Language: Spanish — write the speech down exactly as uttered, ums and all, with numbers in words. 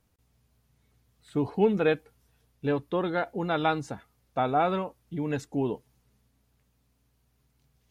Su hundred le otorga una lanza, taladro y un escudo.